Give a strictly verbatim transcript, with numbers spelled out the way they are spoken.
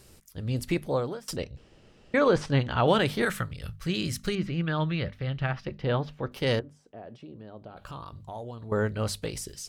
It means people are listening. If you're listening, I want to hear from you. Please, please email me at fantastic tales for kids at gmail dot com. All one word, no spaces.